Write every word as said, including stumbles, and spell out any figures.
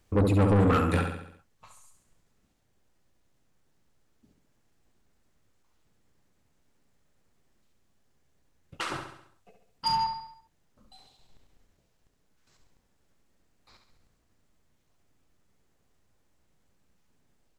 Continua come manga.